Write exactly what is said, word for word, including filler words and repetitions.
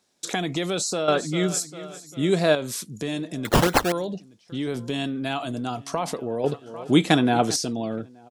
kind of give us, uh, you've, you have been in the church world, you have been now in the nonprofit world. We kind of now have a similar